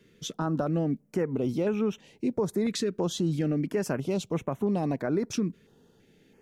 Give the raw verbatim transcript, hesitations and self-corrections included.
Αντανόμ και Μπρεγέζους υποστήριξε πως οι υγειονομικές αρχές προσπαθούν να ανακαλύψουν